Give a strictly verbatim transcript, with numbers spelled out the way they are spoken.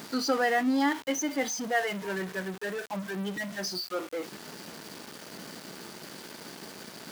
Su soberanía es ejercida dentro del territorio comprendido entre sus fronteras.